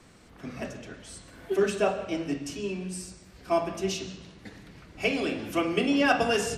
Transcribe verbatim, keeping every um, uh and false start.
competitors. First up in the teams competition, hailing from Minneapolis,